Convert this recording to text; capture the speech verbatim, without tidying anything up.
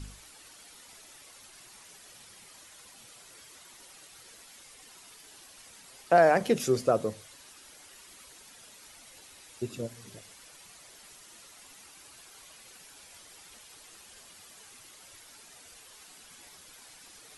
Eh, anche io ci sono stato. Diciamo.